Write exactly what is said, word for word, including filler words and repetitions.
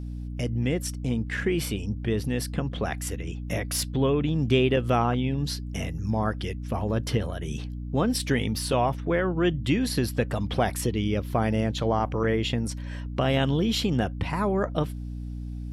Amidst increasing business complexity, exploding data volumes, and market volatility, OneStream software reduces the complexity of financial operations by unleashing the power of